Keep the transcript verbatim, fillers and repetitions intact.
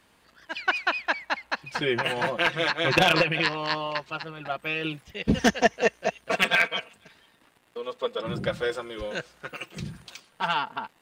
Sí, como, pues dale, amigo, pásame el papel. Unos pantalones cafés, amigo.